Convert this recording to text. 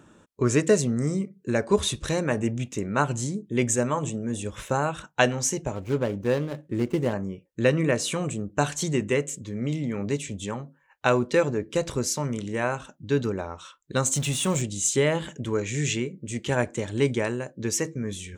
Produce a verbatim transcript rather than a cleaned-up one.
Aux États-Unis, la Cour suprême a débuté mardi l'examen d'une mesure phare annoncée par Joe Biden l'été dernier, l'annulation d'une partie des dettes de millions d'étudiants à hauteur de quatre cents milliards de dollars. L'institution judiciaire doit juger du caractère légal de cette mesure.